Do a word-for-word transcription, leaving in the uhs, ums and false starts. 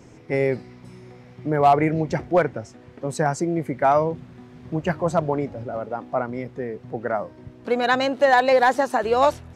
eh, me va a abrir muchas puertas. Entonces ha significado muchas cosas bonitas, la verdad, para mí este posgrado. Primeramente, darle gracias a Dios